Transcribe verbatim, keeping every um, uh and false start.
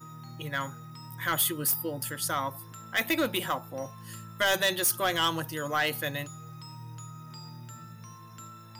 you know, how she was fooled herself. I think it would be helpful, rather than just going on with your life and